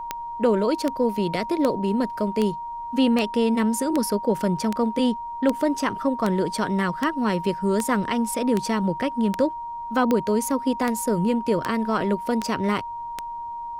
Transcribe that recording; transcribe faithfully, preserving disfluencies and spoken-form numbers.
đổ lỗi cho cô vì đã tiết lộ bí mật công ty. Vì mẹ kế nắm giữ một số cổ phần trong công ty, Lục Vân Trạm không còn lựa chọn nào khác ngoài việc hứa rằng anh sẽ điều tra một cách nghiêm túc. Vào buổi tối sau khi tan sở, Nghiêm Tiểu An gọi Lục Vân Trạm lại.